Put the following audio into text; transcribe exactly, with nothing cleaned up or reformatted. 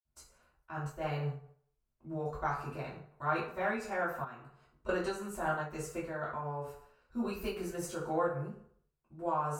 and then walk back again, right? Very terrifying. But it doesn't sound like this figure of who we think is Mister Gordon was